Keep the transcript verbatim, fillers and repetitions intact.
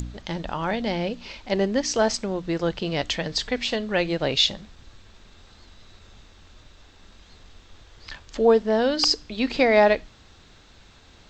and R N A, and in this lesson we'll be looking at transcription regulation. For those eukaryotic